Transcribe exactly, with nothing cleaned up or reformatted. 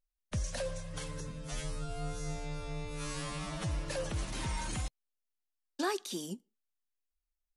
Likey.